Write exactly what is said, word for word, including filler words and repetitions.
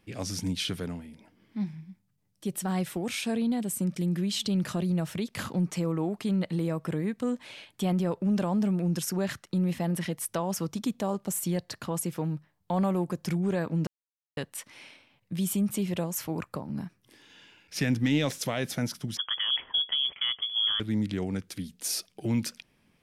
als ein Nischenphänomen. Mhm. Die zwei Forscherinnen, das sind die Linguistin Carina Frick und Theologin Lea Gröbel, die haben ja unter anderem untersucht, inwiefern sich jetzt das, was digital passiert, quasi vom analogen Trauern unterscheidet. Wie sind Sie für das vorgegangen? Sie haben mehr als zweiundzwanzigtausend Millionen Tweets. Und